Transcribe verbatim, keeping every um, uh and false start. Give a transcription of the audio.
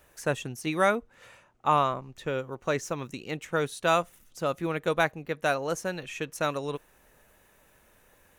Session Zero um, to replace some of the intro stuff. So if you want to go back and give that a listen, it should sound a little